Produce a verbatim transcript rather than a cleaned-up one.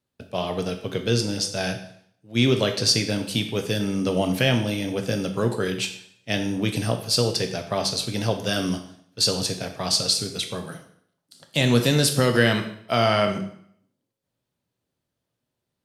Bob or that book of business that we would like to see them keep within the one family and within the brokerage, and we can help facilitate that process. We can help them facilitate that process through this program. And within this program, um,